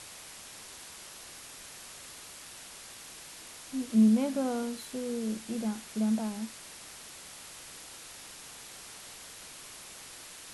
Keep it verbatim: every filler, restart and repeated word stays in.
你你那个是一两两百？